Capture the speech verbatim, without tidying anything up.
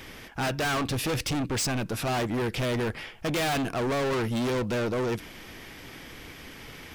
uh, down to fifteen percent at the five-year C A G R. Again, a lower yield there, though they've